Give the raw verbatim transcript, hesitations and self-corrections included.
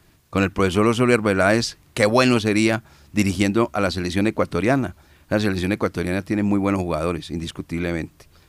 con el profesor Osorio Arbeláez, qué bueno sería dirigiendo a la selección ecuatoriana. La selección ecuatoriana tiene muy buenos jugadores, indiscutiblemente.